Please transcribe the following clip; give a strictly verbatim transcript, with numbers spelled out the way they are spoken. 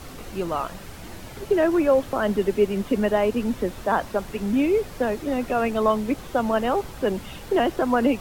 you like? You know, we all find it a bit intimidating to start something new. So, you know, going along with someone else and, you know, someone who